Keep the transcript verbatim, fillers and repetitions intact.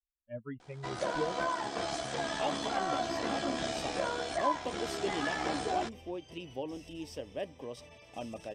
Everything was good. Ang pangbansa ang pag-gusto nila ang one forty-three volunteers sa Red Cross ang maka